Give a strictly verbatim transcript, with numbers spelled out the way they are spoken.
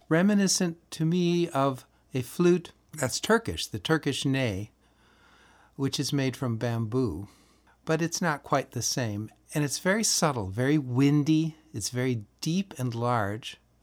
reminiscent to me of a flute that's Turkish, the Turkish ney, which is made from bamboo. But it's not quite the same. And it's very subtle, very windy. It's very deep and large.